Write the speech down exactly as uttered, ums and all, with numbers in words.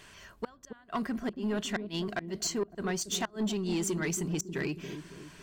Well done on completing your training over two of the most challenging years in recent history.